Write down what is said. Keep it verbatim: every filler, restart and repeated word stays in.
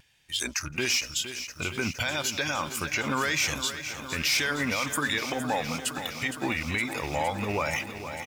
and traditions that have been passed down for generations, and sharing unforgettable moments with the people you meet along the way.